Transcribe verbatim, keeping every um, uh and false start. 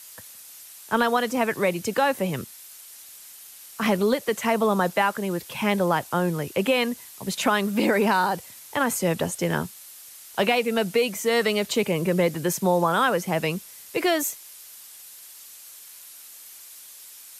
and I wanted to have it ready to go for him. I had lit the table on my balcony with candlelight only. Again, I was trying very hard, and I served us dinner. I gave him a big serving of chicken compared to the small one I was having, because